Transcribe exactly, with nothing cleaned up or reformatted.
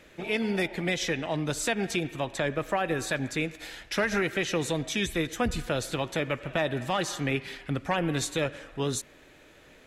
In the Commission on the seventeenth of October, Friday the seventeenth, Treasury officials on Tuesday the twenty-first of October prepared advice for me, and the Prime Minister was